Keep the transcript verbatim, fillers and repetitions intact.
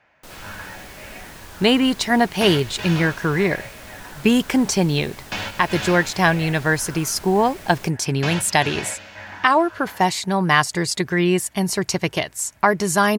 Maybe turn a page in your career. Be continued at the Georgetown University School of Continuing Studies. Our professional master's degrees and certificates are designed